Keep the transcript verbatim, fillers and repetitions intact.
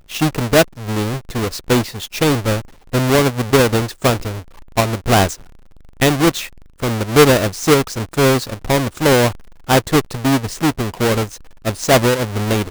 She conducted me to a spacious chamber in one of the buildings fronting on the plaza, and which, from the litter of silks and furs upon the floor, I took to be the sleeping quarters of several of the ladies.